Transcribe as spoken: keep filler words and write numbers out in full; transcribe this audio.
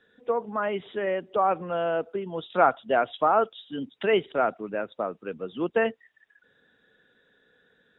Tocmai se toarnă primul strat de asfalt, sunt trei straturi de asfalt prevăzute.